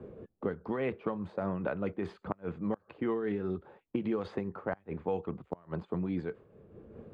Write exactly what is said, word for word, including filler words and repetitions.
great, great drum sound, and like this kind of mercurial, idiosyncratic vocal performance from Weezer.